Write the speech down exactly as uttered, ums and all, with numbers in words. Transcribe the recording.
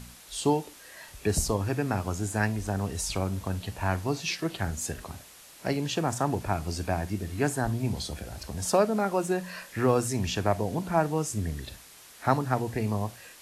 صبح به صاحب مغازه زنگ میزنه و اصرار میکنه که پروازش رو کنسل کنه. اگه میشه مثلا با پرواز بعدی بره یا زمینی مسافرت کنه. صاحب مغازه راضی میشه و با اون پرواز نمیره. همون هواپیما